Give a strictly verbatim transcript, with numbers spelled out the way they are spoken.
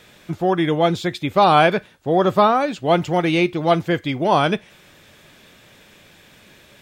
forty to one sixty-five. Four to fives, one twenty-eight to one fifty-one.